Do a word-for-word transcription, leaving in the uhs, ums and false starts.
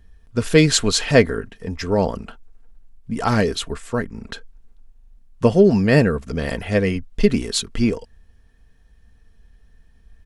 The face was haggard and drawn. The eyes were frightened. The whole manner of the man had a piteous appeal.